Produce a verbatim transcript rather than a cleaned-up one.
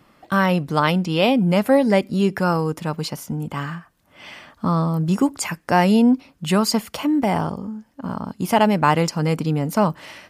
I Blind의 Never Let You Go 들어보셨습니다. 어, 미국 작가인 조세프 캠벨, 어, 이 사람의 말을 전해드리면서